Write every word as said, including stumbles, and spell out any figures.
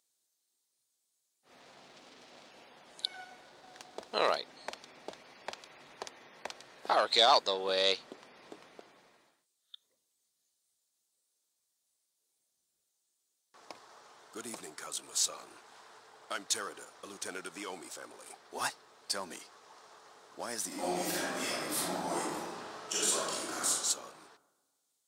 Alright. Power, get out the way. Good evening, Kazuma-san. I'm Terada, a lieutenant of the Omi family. What? Tell me. Why is the Omi family having for just like you, Kazuma-san?